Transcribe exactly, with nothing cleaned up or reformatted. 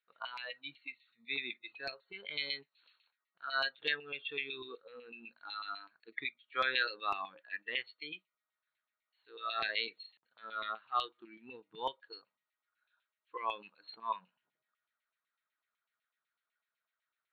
uh, this is Vivid Visual here, and uh, today I'm going to show you um, uh, a quick tutorial about Audacity. So uh, it's uh, how to remove vocal from a song.